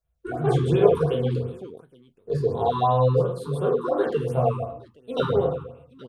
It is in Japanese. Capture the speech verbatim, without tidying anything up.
じゅうろくかけるに と。え、そう、ああ、それを考えてもさ、今どうなの？